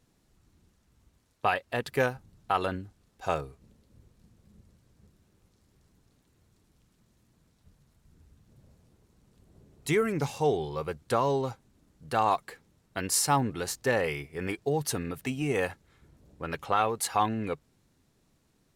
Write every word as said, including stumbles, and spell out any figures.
by Edgar Allan Poe. During the whole of a dull, dark, and soundless day in the autumn of the year, when the clouds hung